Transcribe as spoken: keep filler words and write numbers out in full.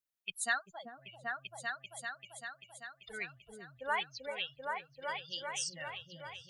It sounds like it sounds it sounds it sounds it sounds it sounds three. The lights right, the lights right, right, right, right.